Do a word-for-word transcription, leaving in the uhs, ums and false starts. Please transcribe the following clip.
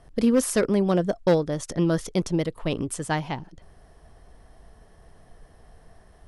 but he was certainly one of the oldest and most intimate acquaintances I had.